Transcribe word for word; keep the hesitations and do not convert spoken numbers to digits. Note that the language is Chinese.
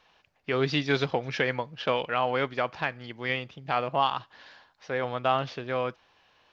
游戏就是洪水猛兽，然后我又比较叛逆，不愿意听他的话，所以我们当时就